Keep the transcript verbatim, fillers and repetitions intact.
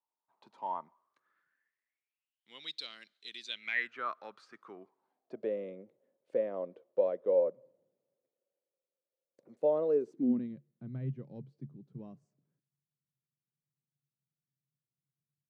to time. When we don't, it is a major obstacle to being found by God. And finally, this morning, a major obstacle to us